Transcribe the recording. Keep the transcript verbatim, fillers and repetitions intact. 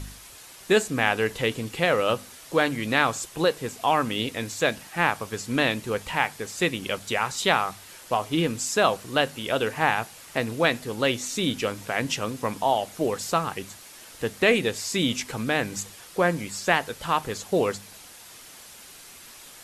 This matter taken care of, Guan Yu now split his army and sent half of his men to attack the city of Jiaxia, while he himself led the other half and went to lay siege on Fancheng from all four sides. The day the siege commenced, Guan Yu sat atop his horse